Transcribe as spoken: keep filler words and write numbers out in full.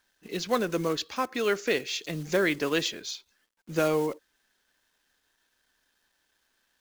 is one of the most popular fish and very delicious, though